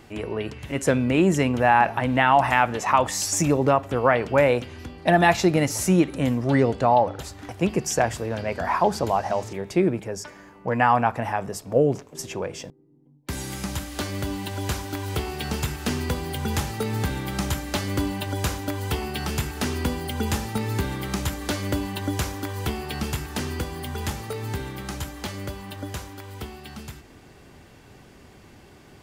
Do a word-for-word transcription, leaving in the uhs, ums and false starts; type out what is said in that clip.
immediately. It's amazing that I now have this house sealed up the right way, and I'm actually gonna see it in real dollars. I think it's actually gonna make our house a lot healthier too, because we're now not gonna have this mold situation.